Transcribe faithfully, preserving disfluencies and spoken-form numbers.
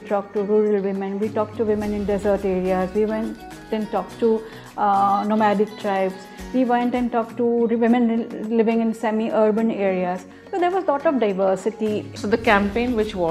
talked to rural women, we talked to women in desert areas, we went and talked to uh, nomadic tribes, we went and talked to women living in semi-urban areas. So there was a lot of diversity. So the campaign which was